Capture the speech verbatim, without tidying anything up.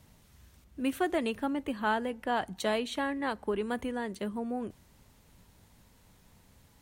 މިފަދަ ނިކަމެތި ހާލެއްގައި ޖައިޝާންއާ ކުރިމަތިލާން ޖެހުމުން